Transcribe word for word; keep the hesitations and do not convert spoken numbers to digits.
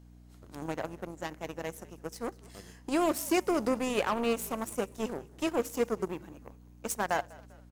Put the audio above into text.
मैले अघि पनि जानकारी गराइसकेको छु। यो सेतो दुबी आउने समस्या के हो? के हो सेतो दुबी भनेको? यसबाट